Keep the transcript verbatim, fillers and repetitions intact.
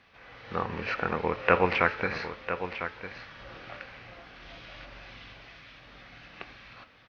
Now I'm just gonna go double check this, double check this.